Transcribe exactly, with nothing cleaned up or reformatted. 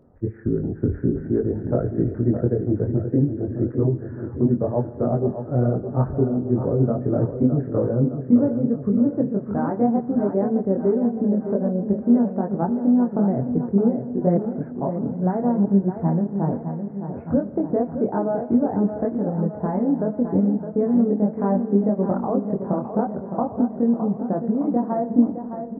Für, für, für, für den KfW Studienförder in der Zinsentwicklung und überhaupt sagen, äh, Achtung, wir wollen da vielleicht gegensteuern. Über diese politische Frage hätten wir gern mit der Bildungsministerin Bettina Stark-Watzinger von der F D P selbst gesprochen. Leider hatten sie keine Zeit. Schriftlich lässt sie aber über eine Sprecherin mitteilen, dass sich ihr Ministerium mit der KfW darüber ausgetauscht hat, ob die Zinsen stabil gehalten